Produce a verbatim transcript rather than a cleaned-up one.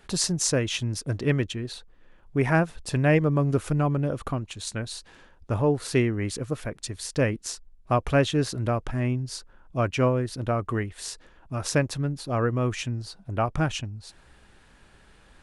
to sensations and images, we have, to name among the phenomena of consciousness, the whole series of affective states, our pleasures and our pains, our joys and our griefs, our sentiments, our emotions, and our passions.